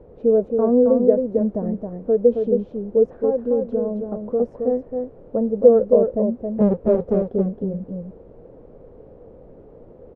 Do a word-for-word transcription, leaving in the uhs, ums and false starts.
She was only just in time, for the sheet was hardly drawn across her when the door opened and the porter came in.